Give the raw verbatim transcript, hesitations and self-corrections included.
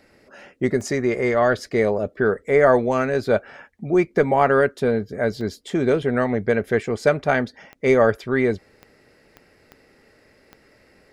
You can see the A R scale up here. A R one is a weak to moderate, uh, as is two. Those are normally beneficial. Sometimes A R three is